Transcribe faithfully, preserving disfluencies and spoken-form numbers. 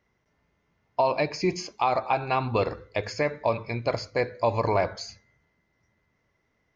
All exits are unnumbered except on interstate overlaps.